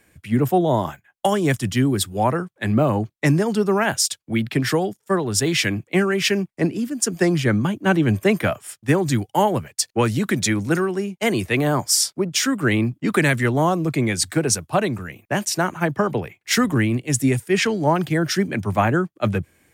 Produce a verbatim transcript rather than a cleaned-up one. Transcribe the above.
beautiful lawn. All you have to do is water and mow, and they'll do the rest. Weed control, fertilization, aeration, and even some things you might not even think of. They'll do all of it, while you can do literally anything else. With TruGreen, you can have your lawn looking as good as a putting green. That's not hyperbole. TruGreen is the official lawn care treatment provider of the